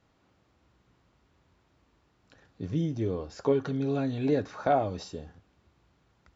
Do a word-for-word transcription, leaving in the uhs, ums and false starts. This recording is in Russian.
видео сколько милане лет в хаосе